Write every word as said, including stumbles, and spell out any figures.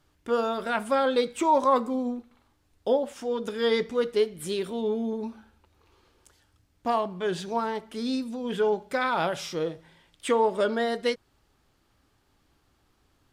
Per avaler ciò ragù, o faudrait peut-être dire où. Pas besoin qu'il vous en cache, ciò remède